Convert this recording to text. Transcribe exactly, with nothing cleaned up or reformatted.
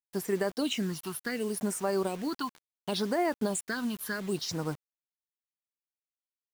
сосредоточенность уставилась на свою работу, ожидая от наставницы обычного.